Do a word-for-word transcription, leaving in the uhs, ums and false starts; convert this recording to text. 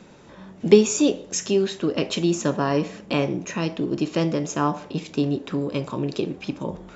basic skills to actually survive and try to defend themselves if they need to and communicate with people